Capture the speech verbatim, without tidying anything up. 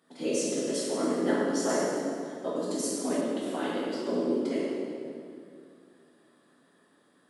tasted of this form and knelt beside them, but was disappointed to find it was only tin.